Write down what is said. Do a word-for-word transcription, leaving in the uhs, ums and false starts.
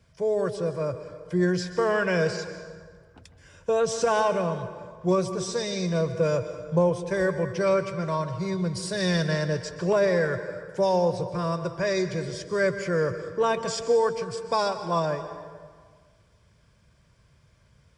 force of a fierce furnace. Uh, Sodom was the scene of the most terrible judgment on human sin, and its glare falls upon the pages of Scripture like a scorching spotlight.